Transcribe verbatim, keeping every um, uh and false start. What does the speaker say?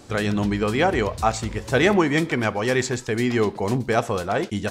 trayendo un vídeo diario, así que estaría muy bien que me apoyarais este vídeo con un pedazo de like y ya